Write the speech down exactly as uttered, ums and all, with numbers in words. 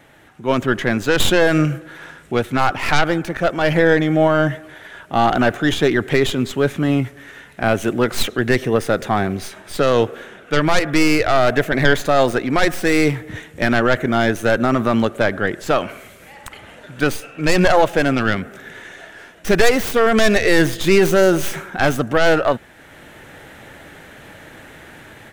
Going through a transition with not having to cut my hair anymore, uh, and I appreciate your patience with me as it looks ridiculous at times. So there might be uh, different hairstyles that you might see, and I recognize that none of them look that great. So just name the elephant in the room. Today's sermon is Jesus as the bread of